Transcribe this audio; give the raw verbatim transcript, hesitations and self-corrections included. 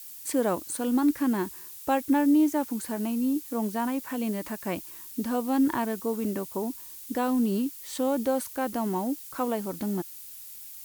सोराव सलमान खानआ पार्टनारनि जाफुंसारनायनि रंजानाय फालिनो थाखाय धवन आरो गबिन्दखौ गावनि श' दस का दमआव खावलायहरदोंमोन।